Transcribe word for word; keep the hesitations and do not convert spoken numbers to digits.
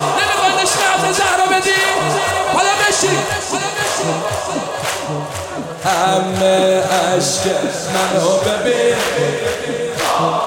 نمیخوای عشق زهرا بدی حالا بشین همه عشق منو ببین